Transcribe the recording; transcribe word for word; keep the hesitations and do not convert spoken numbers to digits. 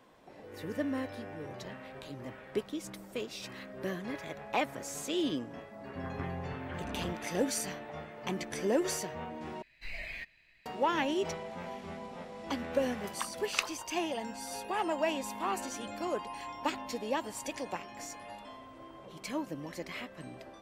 Through the murky water came the biggest fish Bernard had ever seen. It came closer and closer, wide, and Bernard swished his tail and swam away as fast as he could back to the other sticklebacks. He told them what had happened.